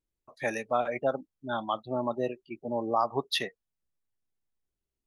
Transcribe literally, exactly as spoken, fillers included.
ফেলে বা এটার আহ, মাধ্যমে আমাদের কি কোনো লাভ হচ্ছে?